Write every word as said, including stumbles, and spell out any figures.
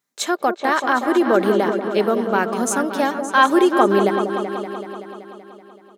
ଗଛକଟା ଆହୁରି ବଢ଼ିଲା ଏବଂ ବାଘ ସଂଖ୍ୟା ଆହୁରି କମିଲା।